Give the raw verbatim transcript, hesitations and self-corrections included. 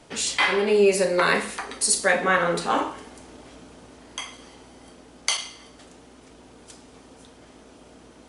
I'm going to use a knife to spread mine on top.